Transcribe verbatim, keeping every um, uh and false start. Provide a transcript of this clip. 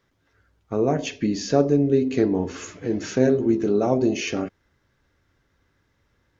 A large piece suddenly came off, and fell with a loud and sharp crash.